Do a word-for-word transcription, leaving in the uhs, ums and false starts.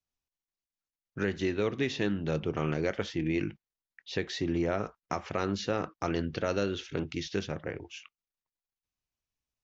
Regidor d'Hisenda durant la Guerra Civil, s'exilià a França a l'entrada dels franquistes a Reus.